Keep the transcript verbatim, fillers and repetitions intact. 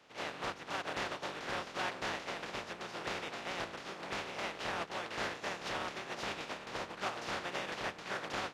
and Monty Python and the Holy Grail, Black Knight and Benito Mussolini and the Blue Meanie and Cowboy Kurt and John B. the Genie, Robocop, Terminator, Captain Kirk, John